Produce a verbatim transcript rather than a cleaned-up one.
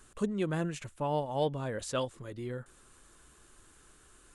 Couldn't you manage to fall all by yourself, my dear?